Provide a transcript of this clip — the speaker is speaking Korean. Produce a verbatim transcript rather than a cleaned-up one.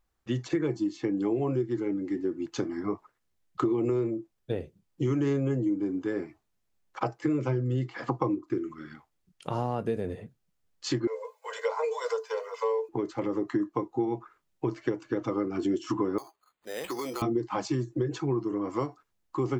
니체가 제시한 영혼회귀라는 개념이 있잖아요. 그거는 네. 윤회는 윤회인데 같은 삶이 계속 반복되는 거예요. 아, 네네네. 지금 우리가 한국에서 태어나서 뭐 자라서 교육받고 어떻게 어떻게 하다가 나중에 죽어요. 네. 죽은 다음에 다시 맨 처음으로 돌아가서 그것을